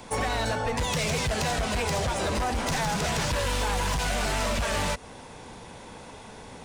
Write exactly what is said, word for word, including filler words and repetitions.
Stand up in the day, hate to let them hate, watch the money pile up.